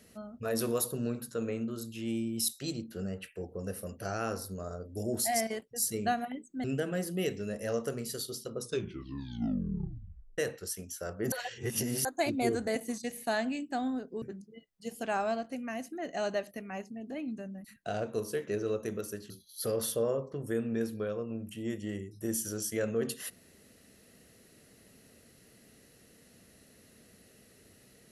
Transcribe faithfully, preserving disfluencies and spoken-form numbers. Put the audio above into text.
Ah. Mas eu gosto muito também dos de espírito, né? Tipo, quando é fantasma, ghosts, É, esse dá assim. mais medo. Ainda mais medo, né? Ela também se assusta bastante. Teto, assim, sabe? Ela tem medo Tipo, desses de sangue, então o de, de Sorau ela tem mais medo. Ela deve ter mais medo ainda, né? ah, com certeza ela tem bastante. Só, só tu vendo mesmo ela num dia de, desses assim à noite.